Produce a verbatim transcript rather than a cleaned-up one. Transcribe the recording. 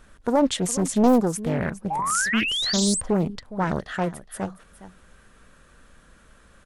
Voluptuousness mingles there with its sweet tiny point while it hides itself.